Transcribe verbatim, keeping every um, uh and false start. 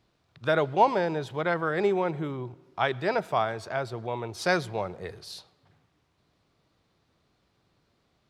that a woman is whatever anyone who identifies as a woman says one is.